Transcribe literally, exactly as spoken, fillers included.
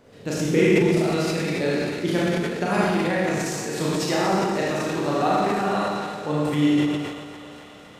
dass die Welt uns anders kennengelernt. Ich habe da hab ich gemerkt, dass sozial etwas mit unserem Land getan hat und wie